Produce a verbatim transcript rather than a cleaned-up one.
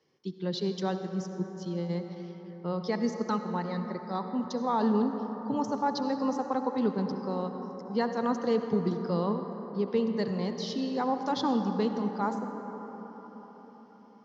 Sticlă și aici o altă discuție. Chiar discutam cu Marian, cred că acum ceva luni, cum o să facem noi când o să apară copilul, pentru că viața noastră e publică, e pe internet și am avut așa un debate în casă.